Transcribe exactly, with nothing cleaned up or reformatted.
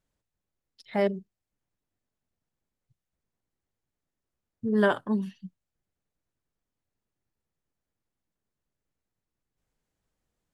حلو. لا.